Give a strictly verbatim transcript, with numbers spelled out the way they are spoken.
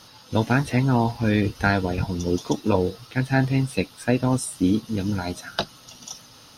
老闆請我去大圍紅梅谷路間餐廳食西多士飲奶茶